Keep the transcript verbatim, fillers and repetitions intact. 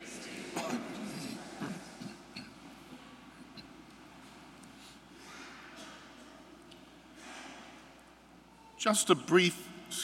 Just a brief